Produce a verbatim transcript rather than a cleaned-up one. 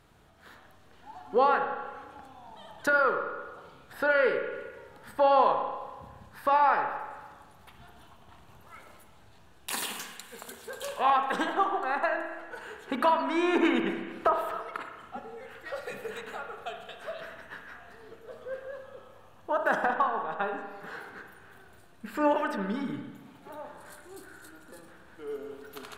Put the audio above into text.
One, two, three, four, five. Oh, damn, man. He got me. The fuck? What the hell, man? He flew over to me.